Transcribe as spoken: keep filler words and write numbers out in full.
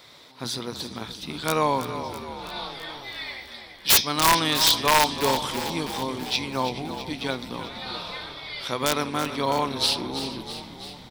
حضرت مهدی قرار. دشمنان اسلام داخلی و خارجی نابود بگردان. خبر مرگ آل سعود